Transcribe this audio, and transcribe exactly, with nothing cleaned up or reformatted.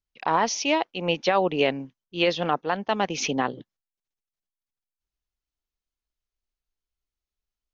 a Àsia i Mitjà Orient i és una planta medicinal.